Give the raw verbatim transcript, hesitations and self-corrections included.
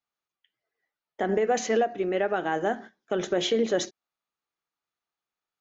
També va ser la primera vegada que els vaixells estaven